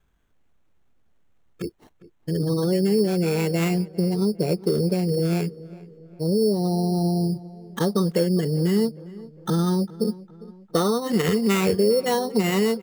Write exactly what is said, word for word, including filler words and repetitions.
Rồi nói nghe nè, đang nói kể chuyện cho nghe. Ở, ơ, ở công ty mình á, ờ, có hả, hai đứa đó hả